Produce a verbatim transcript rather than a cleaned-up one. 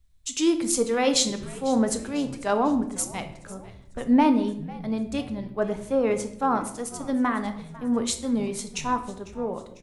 To due consideration, the performers agreed to go on with the spectacle, but many and indignant were the theories advanced as to the manner in which the news had travelled abroad.